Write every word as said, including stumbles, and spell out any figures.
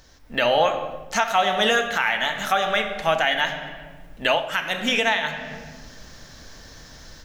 เดี๋ยวถ้าเขายังไม่เลิกขายนะถ้าเขายังไม่พอใจนะเดี๋ยวหักเงินพี่ก็ได้อะ